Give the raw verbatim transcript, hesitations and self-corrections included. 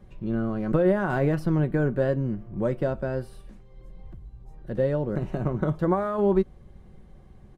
You know, like I'm, but yeah, I guess I'm gonna go to bed and wake up as a day older. I don't know. Tomorrow will be